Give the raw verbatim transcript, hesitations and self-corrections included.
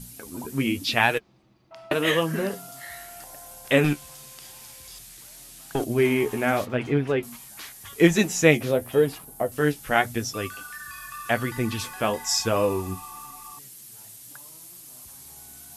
we chatted a little bit, and we now like it was like it was insane because our first our first practice, like everything just felt so